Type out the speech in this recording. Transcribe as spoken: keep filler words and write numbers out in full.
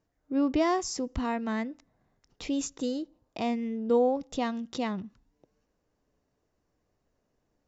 Rubiah Suparman Twisstii and Low Thia Khiang